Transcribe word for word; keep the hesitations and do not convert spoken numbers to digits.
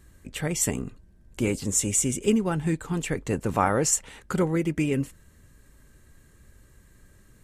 tracing. The agency says anyone who contracted the virus could already be infected